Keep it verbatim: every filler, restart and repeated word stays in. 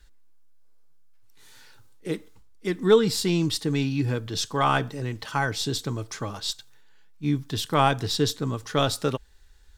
It it really seems to me you have described an entire system of trust. You've described the system of trust that